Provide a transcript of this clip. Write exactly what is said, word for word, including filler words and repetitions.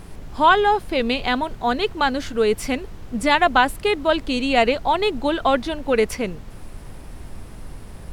Hall of ফেমে এমন অনেক মানুষ রয়েছেন, যাঁরা বাস্কেটবল কেরিয়ারে অনেক গোল অর্জন করেছেন।